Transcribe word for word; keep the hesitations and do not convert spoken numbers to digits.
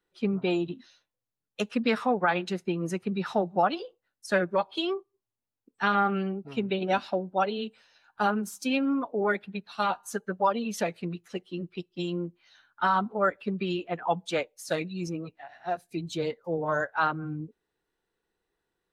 can be, it can be a whole range of things. It can be whole body, so rocking um, mm. can be a whole body um, stim, or it can be parts of the body, so it can be clicking, picking, um, or it can be an object, so using a, a fidget or um,